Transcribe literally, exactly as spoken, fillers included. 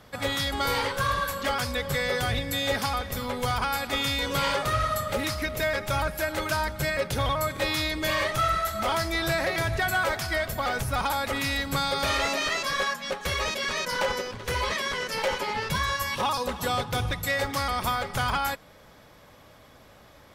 जान के अहिनी हाथुआरी में लिख देता सेलुरा के झोरी में मांग ले अचरा के पसारी में हाउ जगत के महतारी।